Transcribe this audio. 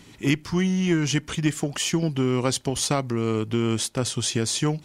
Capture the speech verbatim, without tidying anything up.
Et puis, euh, j'ai pris des fonctions de responsable de cette association